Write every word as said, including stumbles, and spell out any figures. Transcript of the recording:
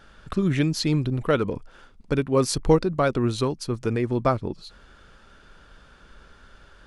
conclusion seemed incredible, but it was supported by the results of the naval battles.